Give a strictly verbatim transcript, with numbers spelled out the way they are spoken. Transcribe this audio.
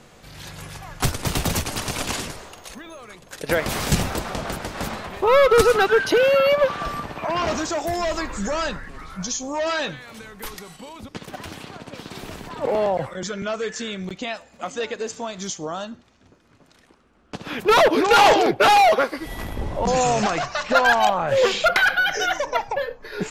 It's right. Oh, there's another team! Oh, there's a whole other run! Just run! Oh, there's another team. We can't. I feel like at this point, just run. No! No! No! Oh my gosh!